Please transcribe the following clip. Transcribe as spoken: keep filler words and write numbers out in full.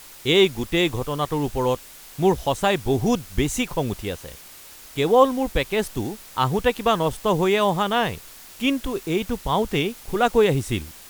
এই গোটেই ঘটনাটোৰ ওপৰত মোৰ সঁচাই বহুত বেছি খং উঠি আছে। কেৱল মোৰ পেকেজটো আহোঁতে কিবা নষ্ট হৈয়ে অহা নাই, কিন্তু এইটো পাওঁতেই খোলাকৈ আহিছিল!